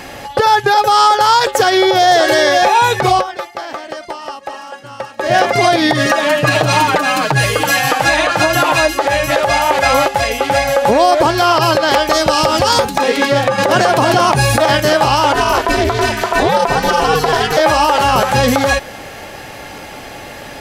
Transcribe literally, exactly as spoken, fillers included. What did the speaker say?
डडवाड़ा चाहिए रे कौन कहर बाबा ना दे कोई डडवाड़ा चाहिए रे डडवाड़ा चाहिए ओ भला डडवाड़ा चाहिए अरे भला डडवाड़ा चाहिए ओ भला डडवाड़ा चाहिए।